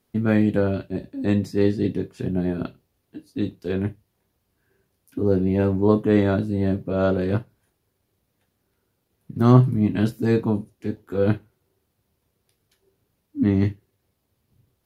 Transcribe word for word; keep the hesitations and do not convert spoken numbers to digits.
meidän ensi-esityksenä ja sitten tulevia vlogeja siihen päälle. Ja no, minä sitten kun tykkää. Niin.